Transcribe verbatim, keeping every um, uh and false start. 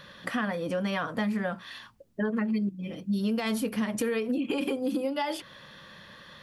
看了也就那样。但是我觉得它是你你应该去看，就是你你应该是。